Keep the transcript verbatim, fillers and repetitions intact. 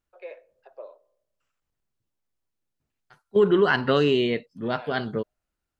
pakai Apple? Aku dulu Android, dulu aku Android.